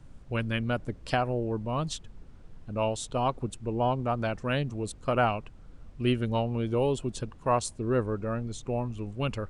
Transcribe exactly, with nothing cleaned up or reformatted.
When they met, the cattle were bunched, and all stock which belonged on that range was cut out, leaving only those which had crossed the river during the storms of winter.